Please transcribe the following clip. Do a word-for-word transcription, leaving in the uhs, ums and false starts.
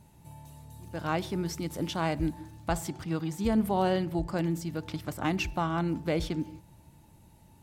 Die Bereiche müssen jetzt entscheiden, was sie priorisieren wollen, wo können sie wirklich was einsparen, welche